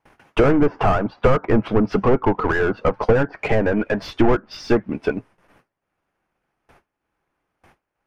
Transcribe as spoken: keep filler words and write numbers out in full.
During this time, Stark influenced the political careers of Clarence Cannon and Stuart Symington.